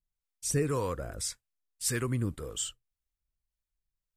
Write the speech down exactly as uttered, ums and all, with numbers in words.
Cero horas, cero minutos.